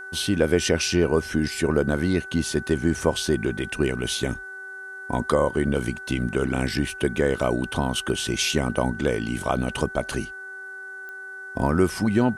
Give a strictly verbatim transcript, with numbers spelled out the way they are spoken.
s'il avait cherché refuge sur le navire qui s'était vu forcé de détruire le sien. Encore une victime de l'injuste guerre à outrance que ces chiens d'Anglais livrent à notre patrie. En le fouillant